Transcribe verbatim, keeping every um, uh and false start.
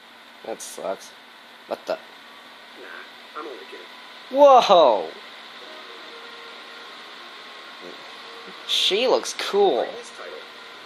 That sucks. What the? Nah, I'm only kidding. Whoa! She looks cool.